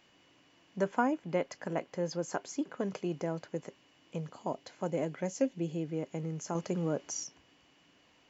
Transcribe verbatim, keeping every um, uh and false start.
The five debt collectors were subsequently dealt with in court for their aggressive behaviour and insulting words.